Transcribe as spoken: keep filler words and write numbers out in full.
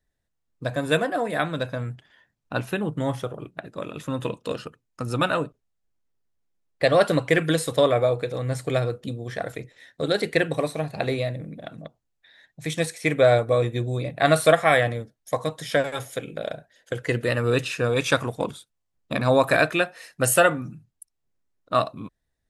ده كان زمان قوي يا عم، ده كان ألفين واتناشر ولا حاجه، ولا ألفين وتلتاشر، كان زمان قوي. كان وقت ما الكريب لسه طالع بقى وكده، والناس كلها بتجيبه ومش عارف ايه. ودلوقتي الكريب خلاص راحت عليه يعني، ما ما- مفيش ناس كتير بقى بقوا يجيبوه يعني. انا الصراحه يعني فقدت الشغف في ال- في الكريب يعني، ما بقتش ما بقتش شكله خالص يعني، هو كاكله. بس انا ب- اه